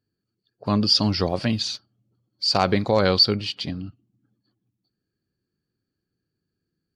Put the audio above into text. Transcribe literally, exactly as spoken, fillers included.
Quando são jovens, sabem qual é o seu destino.